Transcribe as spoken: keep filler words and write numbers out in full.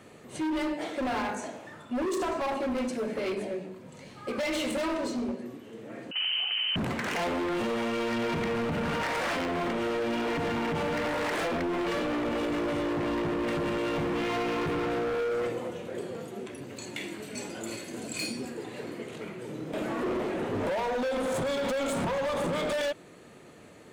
Fine gemaakt. Woensdag mag je hem weer teruggeven. Ik wens je veel plezier. Alle futters, alle futters.